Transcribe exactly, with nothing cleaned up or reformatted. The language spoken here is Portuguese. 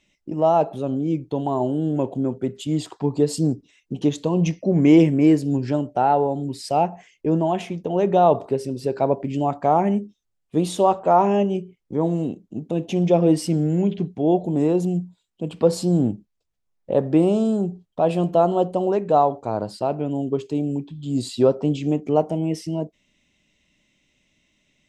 Ir lá com os amigos, tomar uma, comer um petisco, porque assim, em questão de comer mesmo, jantar ou almoçar, eu não achei tão legal, porque assim, você acaba pedindo uma carne, vem só a carne, vem um, um tantinho de arroz assim, muito pouco mesmo. Então, tipo assim, é bem, para jantar não é tão legal, cara, sabe? Eu não gostei muito disso. E o atendimento lá também, assim, não é